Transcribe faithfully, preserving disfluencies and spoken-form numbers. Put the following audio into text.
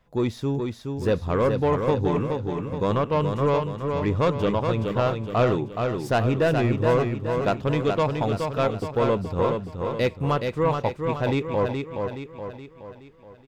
কৈছো যে ভাৰতবৰ্ষ হ'ল গণতন্ত্ৰ, বৃহৎ জনসংখ্যা আৰু চাহিদা নিৰ্ভৰ গাঁথনিগত সংস্কাৰ উপলব্ধ একমাত্ৰ শক্তিশালী